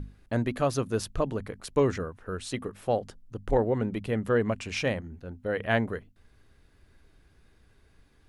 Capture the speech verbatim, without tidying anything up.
And because of this public exposure of her secret fault, the poor woman became very much ashamed and very angry.